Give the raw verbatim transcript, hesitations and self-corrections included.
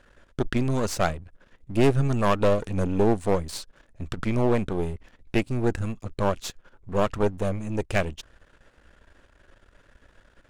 took Peppino aside, gave him an order in a low voice, and Peppino went away, taking with him a torch brought with them in the carriage.